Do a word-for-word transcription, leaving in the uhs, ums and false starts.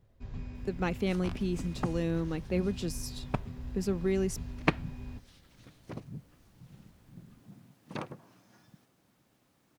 the, my family piece in Tulum. Like, they were just, it was a really... Sp-